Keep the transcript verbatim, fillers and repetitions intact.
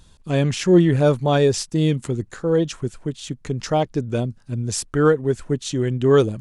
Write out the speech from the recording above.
I am sure you have my esteem for the courage with which you contracted them and the spirit with which you endure them.